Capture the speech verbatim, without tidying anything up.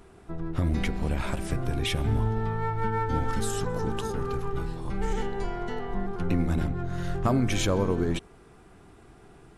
همون که پر حرف دلش اما مهر سکوت خورده رو لبهاش. این منم، همون که شبا رو بهش